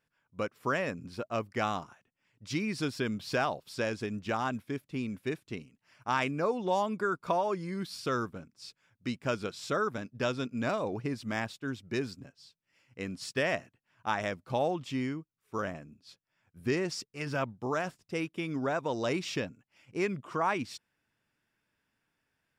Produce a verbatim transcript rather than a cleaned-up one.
but friends of God. Jesus himself says in John fifteen fifteen, I no longer call you servants, because a servant doesn't know his master's business. Instead, I have called you friends. This is a breathtaking revelation. In Christ,